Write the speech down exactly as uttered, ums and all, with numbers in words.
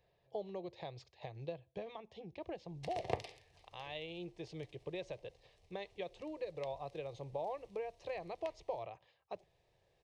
om något hemskt händer. Behöver man tänka på det som barn? Nej, inte så mycket på det sättet. Men jag tror det är bra att redan som barn börja träna på att spara. Att